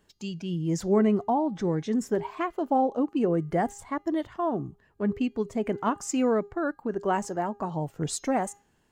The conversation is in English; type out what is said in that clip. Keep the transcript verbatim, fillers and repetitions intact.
D D is warning all Georgians that half of all opioid deaths happen at home when people take an Oxy or a Perk with a glass of alcohol for stress.